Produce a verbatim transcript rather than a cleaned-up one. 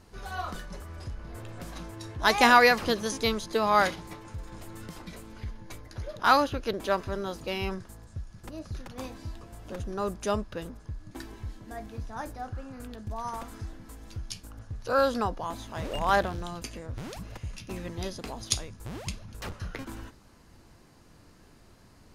I can't hurry up because this game's too hard. I wish we could jump in this game. Yes, you wish. There's no jumping. But there's not jumping in the boss. There is no boss fight. Well, I don't know if there even is a boss fight.